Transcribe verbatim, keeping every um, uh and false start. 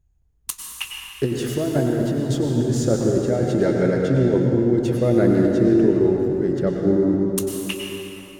Ekifaananyi eky'ensonga essatu ekya kiragala kiri waggulu w'ekifaananyi ekyetooloovu ekya bbululu.